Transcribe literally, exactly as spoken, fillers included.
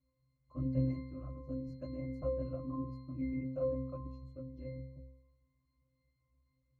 contenente una data di scadenza della non disponibilità del codice sorgente.